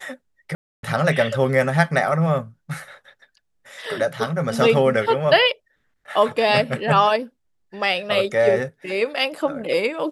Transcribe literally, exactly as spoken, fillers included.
Thắng là càng thua nghe nó hack não đúng không? Cậu đã thắng rồi mà sao Nguyên thua được thích đúng không? đấy. Ok, rồi. Màn này Ok, trừ điểm, An không điểm.